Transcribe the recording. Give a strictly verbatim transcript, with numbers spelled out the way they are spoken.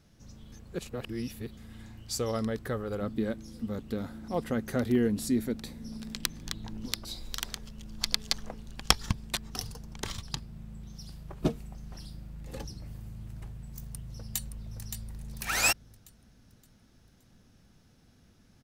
It's not too easy, so I might cover that up yet, but uh, I'll try cut here and see if it works.